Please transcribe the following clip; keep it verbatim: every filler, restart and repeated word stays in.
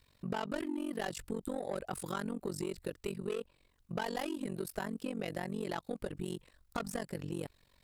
بابر نے راجپوتوں اور افغانوں کو زیر کرتے ہوئے بالائی ہندوستان کے میدانی علاقوں پر بھی قبضہ کر لیا۔